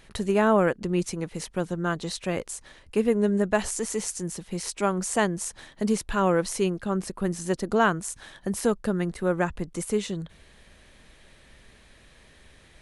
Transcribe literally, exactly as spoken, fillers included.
to the hour at the meeting of his brother magistrates, giving them the best assistance of his strong sense and his power of seeing consequences at a glance, and so coming to a rapid decision.